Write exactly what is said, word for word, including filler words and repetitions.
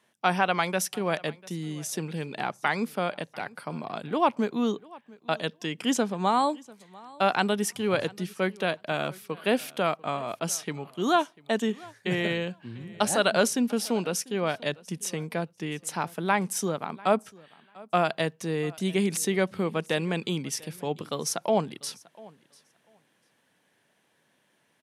Og her er der mange, der skriver, at de simpelthen er bange for, at der kommer lort med ud, og at det griser for meget. Og andre, de skriver, at de frygter at få rifter og også hæmorrider af det. Øh, og så er der også en person, der skriver, at de tænker, at det tager for lang tid at varme op, og at øh, de ikke er helt sikre på, hvordan man egentlig skal forberede sig ordentligt.